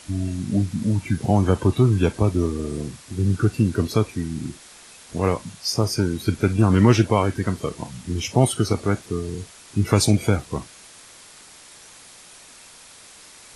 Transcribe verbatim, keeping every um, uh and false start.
où, où, où tu prends une vapoteuse où il n'y a pas de, de nicotine, comme ça tu... Voilà, ça c'est, c'est peut-être bien, mais moi j'ai pas arrêté comme ça, quoi. Mais je pense que ça peut être euh, une façon de faire, quoi.